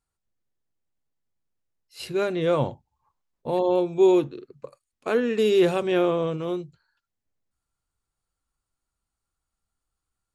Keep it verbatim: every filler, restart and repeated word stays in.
시간이요. 어, 뭐 빨리 하면은